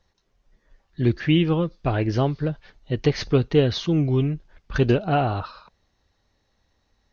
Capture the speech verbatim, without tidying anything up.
Le cuivre, par exemple, est exploité à Sungun, près de Ahar.